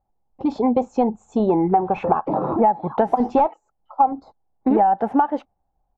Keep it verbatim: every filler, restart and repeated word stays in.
ein bisschen ziehen mit dem Geschmack. Ja gut, das und jetzt kommt... Hm? Ja, das mache ich